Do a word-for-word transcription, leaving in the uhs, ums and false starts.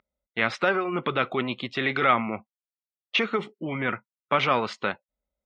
и оставил на подоконнике телеграмму: «Чехов умер. Пожалуйста».